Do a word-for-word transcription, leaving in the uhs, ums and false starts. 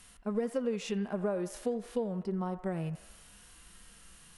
A resolution arose full-formed in my brain.